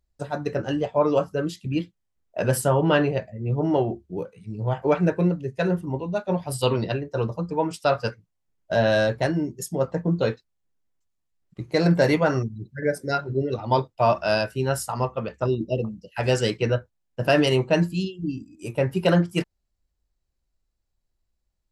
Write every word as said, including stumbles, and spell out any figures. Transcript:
حد كان قال لي حوار الوقت ده مش كبير. بس هم يعني يعني هم و... و- يعني وإح- واحنا كنا بنتكلم في الموضوع ده كانوا حذروني، قال لي انت لو دخلت جوه مش هتعرف تطلع. آه كان اسمه اتاك اون تايتن. بيتكلم تقريبا عن حاجه اسمها هجوم العمالقه، آه في ناس عمالقه بيحتلوا الارض، حاجه زي كده. انت فاهم يعني، وكان في كان في كلام كتير.